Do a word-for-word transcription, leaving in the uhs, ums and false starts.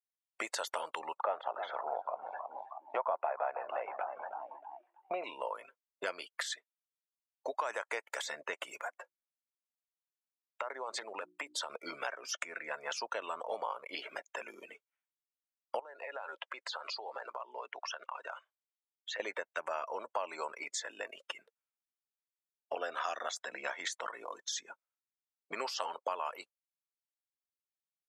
Pizzasta on tullut kansallisruokamme. Jokapäiväinen leipä. Milloin ja miksi? Kuka ja ketkä sen tekivät? Tarjoan sinulle pizzan ymmärryskirjan ja sukellan omaan ihmettelyyni. Olen elänyt pizzan Suomen valloituksen ajan. Selitettävää on paljon itsellenikin. Olen harrastelija historioitsija. Minussa on pala ik-